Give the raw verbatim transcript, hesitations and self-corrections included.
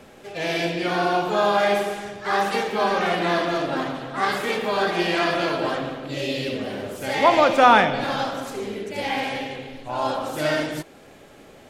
In your voice, asking for another one, asking for the other one, he will say. One more time. Not today. Options.